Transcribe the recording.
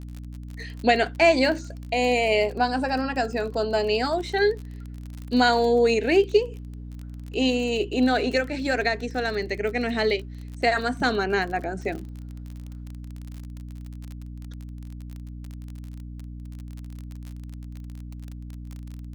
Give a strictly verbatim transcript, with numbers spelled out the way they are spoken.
Bueno, ellos eh, van a sacar una canción con Danny Ocean, Mau y Ricky, y, y no, y creo que es Yorga aquí solamente, creo que no es Ale. Se llama Samaná la canción.